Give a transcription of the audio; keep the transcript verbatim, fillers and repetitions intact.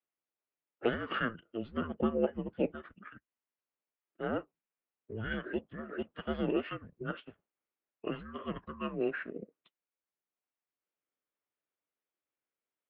أي خانة قصدنا كل واحدة نطلع بيها في الخانة تمام ودي نحط نحط كذا رقاشن ونفتح عايزين نحن الاتنين نعمل عشرة.